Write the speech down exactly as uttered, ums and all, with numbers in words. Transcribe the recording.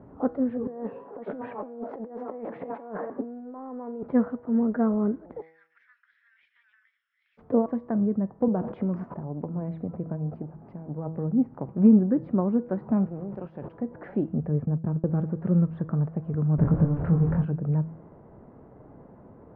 o tym, żeby właśnie przypomnieć sobie o starych przyjaciołach. Mama mi trochę pomagała. To coś tam jednak po babci mu zostało, bo moja świętej pamięci babcia była polonistką, więc być może coś tam w nim troszeczkę tkwi. I to jest naprawdę bardzo trudno przekonać takiego młodego tego człowieka, żeby na